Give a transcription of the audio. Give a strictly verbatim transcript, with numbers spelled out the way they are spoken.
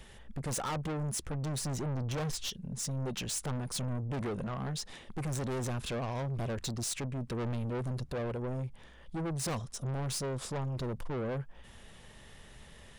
because opulence produces indigestion, seeing that your stomachs are no bigger than ours, because it is, after all, better to distribute the remainder than to throw it away. You exult, a morsel flung to the poor.